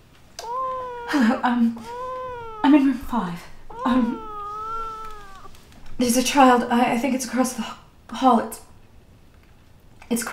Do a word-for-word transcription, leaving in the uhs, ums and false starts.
Hello, um, I'm in room five. Um, there's a child, I, I think it's across the hall. It's, it's